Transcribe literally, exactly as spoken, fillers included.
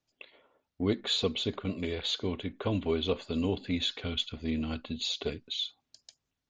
Wick subsequently escorted convoys off the northeast coast of the United States.